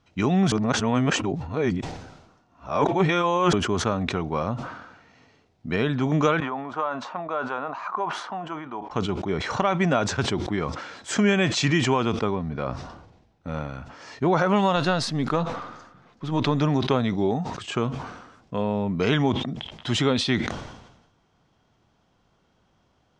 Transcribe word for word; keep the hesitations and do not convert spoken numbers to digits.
용서가 신용하면서도 하고 해요. 조사한 결과 매일 누군가를 용서한 참가자는 학업 성적이 높아졌고요. 혈압이 낮아졌고요. 수면의 질이 좋아졌다고 합니다. 예, 이거 해볼 만하지 않습니까? 무슨 뭐 돈 드는 것도 아니고, 그렇죠? 어, 매일 뭐 두 시간씩